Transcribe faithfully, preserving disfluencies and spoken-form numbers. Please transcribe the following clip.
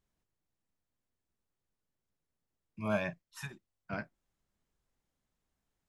Ouais. C'est- ouais.